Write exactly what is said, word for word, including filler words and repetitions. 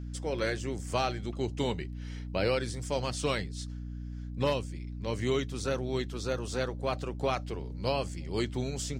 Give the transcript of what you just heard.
Colégio Vale do Curtume. Maiores informações: nove nove oito zero oito zero zero quatro quatro, nove oito um cinco